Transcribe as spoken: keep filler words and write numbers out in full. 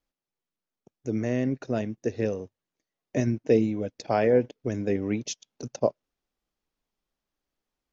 The men climbed the hill, and they were tired when they reached the top.